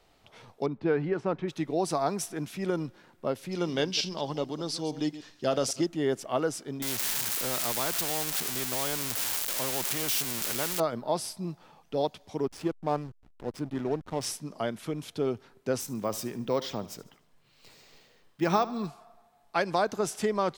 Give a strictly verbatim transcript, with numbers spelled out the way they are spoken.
Und äh, hier ist natürlich die große Angst in vielen, bei vielen Menschen, auch in der Bundesrepublik, ja, das geht hier jetzt alles in die äh, Erweiterung, in die neuen europäischen Länder im Osten. Dort produziert man, dort sind die Lohnkosten ein Fünftel dessen, was sie in Deutschland sind. Wir haben ein weiteres Thema